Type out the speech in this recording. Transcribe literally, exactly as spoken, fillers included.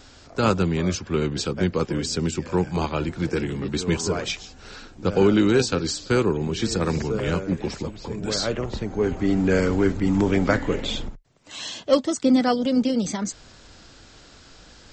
და ადამიანის უფლებებისადმი პატივისცემის უფრო მაღალი კრიტერიუმების მიღწევაში. და ყოველივე ეს არის სფერო, რომელშიც არ მგონია უკუსლა გქონდეს. ეუთოს გენერალური მდივნის ამ